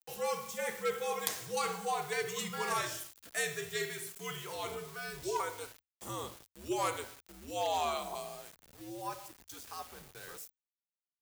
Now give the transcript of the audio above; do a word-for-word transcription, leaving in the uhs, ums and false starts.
From Czech Republic, one one, then equalized, and the game is fully on. One, huh, one, one. What just happened there?